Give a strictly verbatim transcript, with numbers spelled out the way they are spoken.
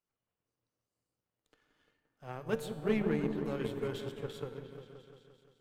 Uh, let's reread those verses just so that